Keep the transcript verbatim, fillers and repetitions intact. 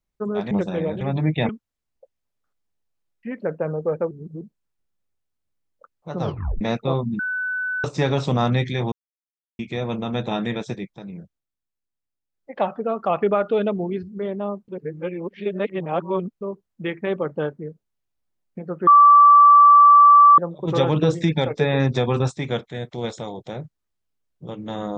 तो मुझे मैंने ठीक लगता है बताया यार, मैंने भी क्या। मतलब ठीक लगता है मेरे को ऐसा। पता तो मैं तो बस ये अगर सुनाने के लिए हो ठीक है, वरना मैं गाने वैसे देखता नहीं हूँ। ये काफी का, काफी बार तो है ना मूवीज में है ना, ये नाच गान तो देखना ही पड़ता है फिर, नहीं तो फिर हमको वो थोड़ा स्टोरी जबरदस्ती मिस कर करते देते हैं। हैं, जबरदस्ती करते हैं तो ऐसा होता है, वरना